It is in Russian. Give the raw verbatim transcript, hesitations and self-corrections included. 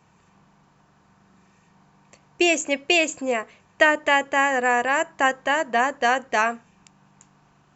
песня песня та та та ра ра та та да да да